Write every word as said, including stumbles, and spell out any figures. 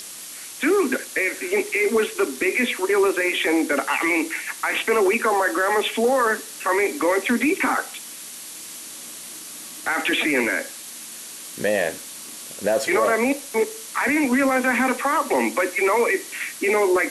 Dude, it, it was the biggest realization that, I mean, I spent a week on my grandma's floor coming, going through detox after seeing that. Man, that's You know rough. what I mean? I mean? I didn't realize I had a problem, but, you know, it, you know, like,